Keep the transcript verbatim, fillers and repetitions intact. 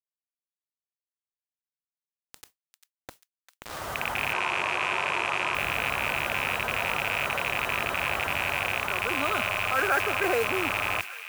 Har du vært oppe i høyden?